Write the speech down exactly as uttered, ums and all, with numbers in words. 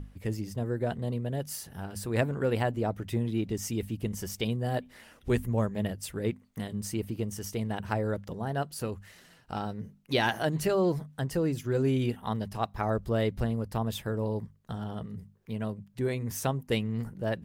because he's never gotten any minutes. Uh, so we haven't really had the opportunity to see if he can sustain that with more minutes, right? And see if he can sustain that higher up the lineup. So, um, yeah, until until he's really on the top power play, playing with Thomas Hertl, um, you know, doing something that